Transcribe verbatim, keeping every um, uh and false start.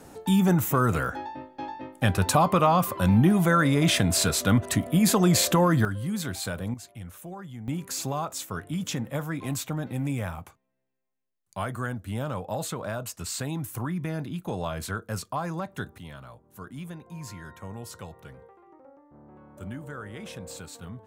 even further. And to top it off, a new variation system to easily store your user settings in four unique slots for each and every instrument in the app. iGrand Piano also adds the same three-band equalizer as iLectric Piano for even easier tonal sculpting. The new variation system